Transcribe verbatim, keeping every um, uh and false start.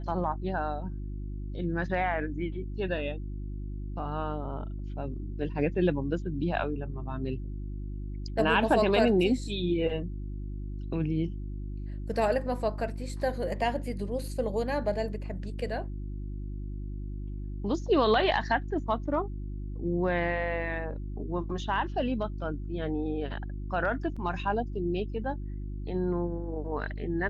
اطلع فيها المشاعر دي كده يعني. ف... فبالحاجات اللي بنبسط بيها قوي لما بعملها. طب انا وما عارفة كمان ان فكرتيش، انتي قولي. كنت هقولك ما فكرتيش تاخ- تاخدي دروس في الغنى بدل بتحبيه كده؟ بصي والله اخدت فترة و... ومش عارفة ليه بطلت يعني. قررت في مرحلة ما كده انه ان